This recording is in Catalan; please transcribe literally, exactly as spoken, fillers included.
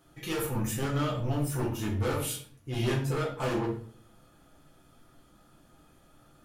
L'anarquia funciona amb un flux invers i hi entra aigua.